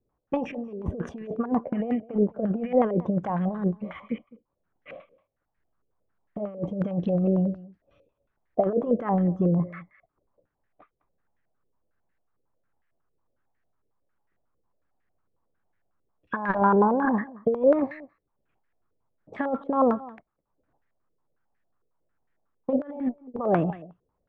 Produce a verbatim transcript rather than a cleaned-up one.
นี่คือหนีสุดชีวิตมากคือเล่นเป็นคนที่เล่นอะไรจริงจังมากเออจริงจังเกมมิ่งแต่ก็จริงจังจริงๆนะอ่าลาลาล่ะเอ๊ะชอบชอบนี่ก็เล่นบ่อย